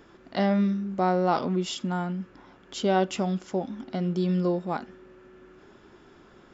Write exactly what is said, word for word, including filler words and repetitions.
M Balakrishnan Chia Cheong Fook and Lim Loh Huat